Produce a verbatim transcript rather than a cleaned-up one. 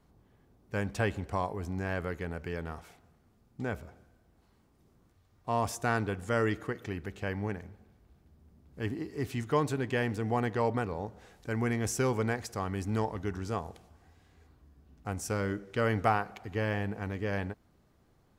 then taking part was never going to be enough. Never. Our standard very quickly became winning. If, if you've gone to the games and won a gold medal, then winning a silver next time is not a good result. And so going back again and again,